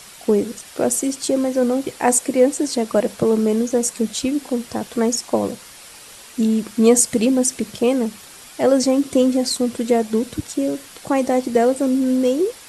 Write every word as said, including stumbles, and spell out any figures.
coisas que eu assistia, mas eu não vi. As crianças de agora, pelo menos as que eu tive contato na escola, e minhas primas pequenas, elas já entendem assunto de adulto que eu, com a idade delas eu nem